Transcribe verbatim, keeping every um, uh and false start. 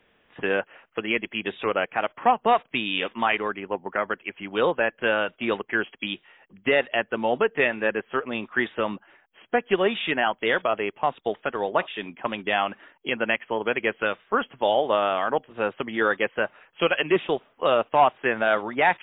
to, for the N D P to sort of kind of prop up the minority Liberal government, if you will. That uh, deal appears to be dead at the moment, and that has certainly increased some speculation out there about a possible federal election coming down in the next little bit. I guess, uh, first of all, uh, Arnold, uh, some of your, I guess, uh, sort of initial uh, thoughts and uh, reactions